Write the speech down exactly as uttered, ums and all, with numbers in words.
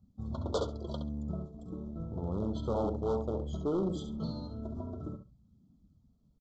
We'll install the four Phillips screws.